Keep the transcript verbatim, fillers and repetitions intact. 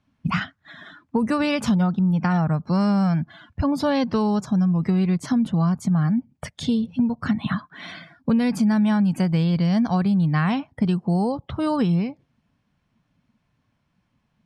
목요일 저녁입니다, 여러분. 평소에도 저는 목요일을 참 좋아하지만 특히 행복하네요. 오늘 지나면 이제 내일은 어린이날, 그리고 토요일,